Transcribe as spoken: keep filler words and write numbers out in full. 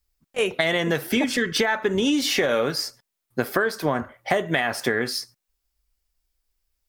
Hey. And in the future Japanese shows, the first one, Headmasters,